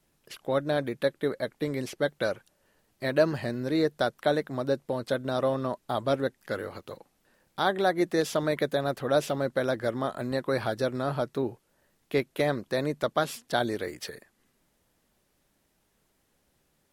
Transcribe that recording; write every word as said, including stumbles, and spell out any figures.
સ્ક્વોડના detective acting inspector Adam હેનરીએ તાત્કાલિક મદદ પહોંચાડનારાઓનો આભાર વ્યક્ત કર્યો હતો. આગ લાગી તે સમય કે તેના થોડા સમય પહેલાં ઘરમાં અન્ય કોઈ હાજર ન હતું કે કેમ તેની તપાસ ચાલી રહી છે.